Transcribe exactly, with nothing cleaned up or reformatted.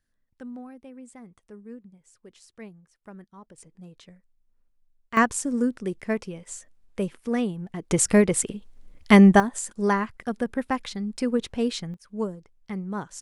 the more they resent the rudeness which springs from an opposite nature. Absolutely courteous, they flame at discourtesy, and thus lack of the perfection to which patience would and must